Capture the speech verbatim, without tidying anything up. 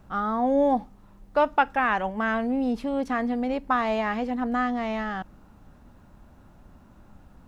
เอาก็ประกาศออกมาไม่มีชื่อฉันฉันไม่ได้ไปอ่ะให้ฉันทำหน้าไงอ่ะ